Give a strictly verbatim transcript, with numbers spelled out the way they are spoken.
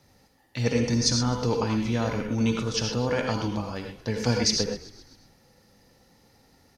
Era intenzionato a inviare un incrociatore a Dubai per far rispettare